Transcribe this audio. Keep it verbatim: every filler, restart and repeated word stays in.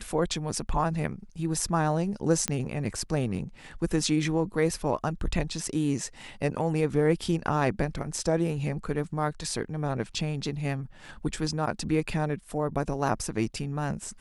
fortune was upon him. He was smiling, listening, and explaining, with his usual graceful, unpretentious ease, and only a very keen eye bent on studying him could have marked a certain amount of change in him, which was not to be accounted for by the lapse of eighteen months.